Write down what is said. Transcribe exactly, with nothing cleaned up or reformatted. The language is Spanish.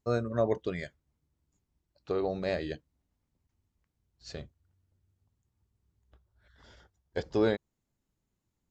en una oportunidad. Estuve como un mes allá. Sí. Estuve,